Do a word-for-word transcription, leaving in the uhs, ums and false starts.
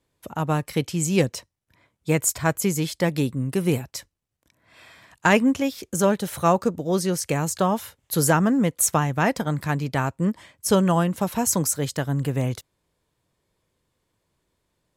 aber kritisiert. Jetzt hat sie sich dagegen gewehrt. Eigentlich sollte Frauke Brosius-Gersdorf zusammen mit zwei weiteren Kandidaten zur neuen Verfassungsrichterin gewählt